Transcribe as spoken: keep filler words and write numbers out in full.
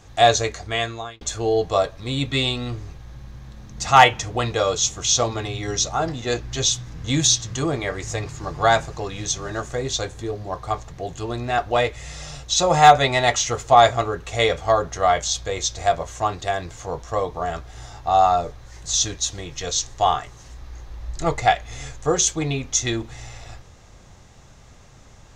as a command line tool, but me being tied to Windows for so many years, I'm just used to doing everything from a graphical user interface. I feel more comfortable doing that way. So having an extra five hundred K of hard drive space to have a front end for a program uh, suits me just fine. Okay, first we need to